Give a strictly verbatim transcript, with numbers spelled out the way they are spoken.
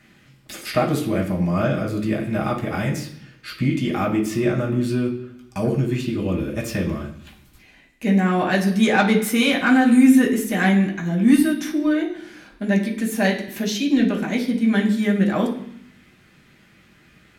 startest du einfach mal. Also die, in der A P eins spielt die A B C-Analyse auch eine wichtige Rolle. Erzähl mal. Genau, also die A B C-Analyse ist ja ein Analysetool und da gibt es halt verschiedene Bereiche, die man hier mit aus